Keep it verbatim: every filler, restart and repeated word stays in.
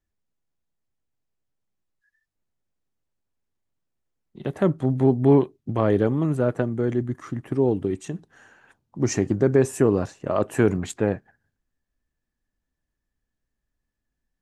Ya tabii bu, bu, bu bayramın zaten böyle bir kültürü olduğu için bu şekilde besliyorlar. Ya atıyorum işte